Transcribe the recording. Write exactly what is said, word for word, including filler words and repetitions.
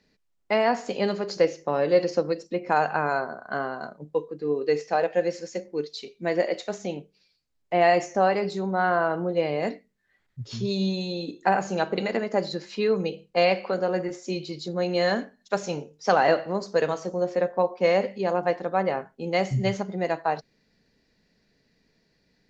É assim, eu não vou te dar spoiler, eu só vou te explicar a- a- um pouco do- da história para ver se você curte. Mas é, é tipo assim, é a história de uma mulher Uhum. que, assim, a primeira metade do filme é quando ela decide de manhã, tipo assim, sei lá, é- vamos supor, é uma segunda-feira qualquer e ela vai trabalhar. E nessa, Uhum. nessa primeira parte